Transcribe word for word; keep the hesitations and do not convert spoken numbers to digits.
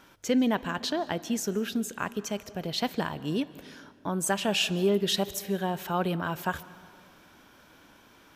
Tim Menapace, I T Solutions Architect bei der Schaeffler A G und Sascha Schmel, Geschäftsführer V D M A Fach